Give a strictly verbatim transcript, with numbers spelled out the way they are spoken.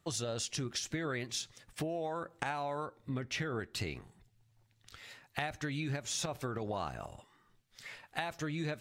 us to experience for our maturity. After you have suffered a while, after you have